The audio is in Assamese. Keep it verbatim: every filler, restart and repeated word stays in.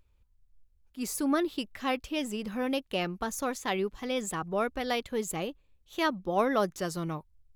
কিছুমান শিক্ষাৰ্থীয়ে যি ধৰণে কেম্পাছৰ চাৰিওফালে জাবৰ পেলাই থৈ যায় সেয়া বৰ লজ্জাজনক।